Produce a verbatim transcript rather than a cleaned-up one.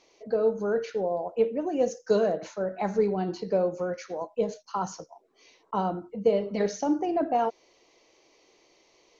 go virtual, it really is good for everyone to go virtual if possible. Um, the, there's something about